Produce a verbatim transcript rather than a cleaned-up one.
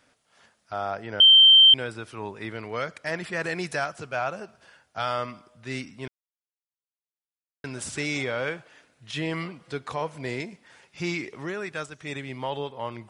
Uh, you know, who knows if it'll even work? And if you had any doubts about it, um, the you know, and the C E O, Jim Duchovny, he really does appear to be modeled on